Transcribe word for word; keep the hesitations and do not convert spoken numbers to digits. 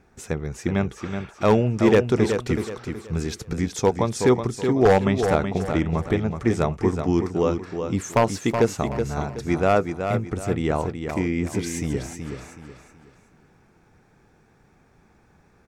sem vencimento a um diretor executivo, mas este pedido só aconteceu porque o homem está a cumprir uma pena de prisão por burla e falsificação na atividade empresarial que exercia.